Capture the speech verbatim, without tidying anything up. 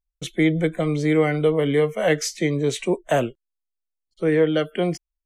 speed becomes zero and the value of x changes to L. So your left hand